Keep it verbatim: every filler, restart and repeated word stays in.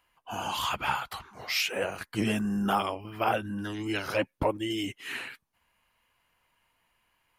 En rabattre, mon cher Glenarvan, lui répondit